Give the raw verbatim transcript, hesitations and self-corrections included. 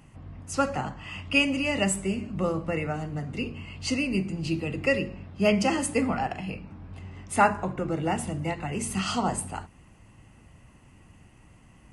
स्वतः केंद्रीय रस्ते व परिवहन मंत्री श्री नितीनजी गडकरी यांच्या हस्ते होणार आहे सात ऑक्टोबरला संध्याकाळी सहा वाजता।